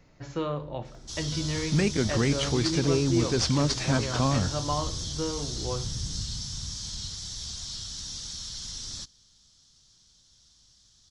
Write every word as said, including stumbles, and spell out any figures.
of engineering. Make a great choice today with this must-have car. And her mother was